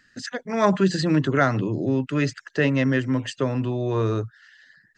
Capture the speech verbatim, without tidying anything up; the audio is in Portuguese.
Será que não é um twist assim muito grande? O, o twist que tem é mesmo a questão do,